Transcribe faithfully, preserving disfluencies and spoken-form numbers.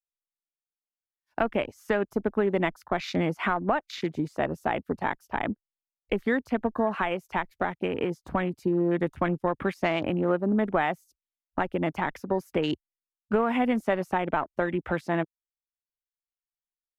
Okay, so typically the next question is, how much should you set aside for tax time? If your typical highest tax bracket is twenty-two to twenty-four percent and you live in the Midwest, like in a taxable state, go ahead and set aside about thirty percent of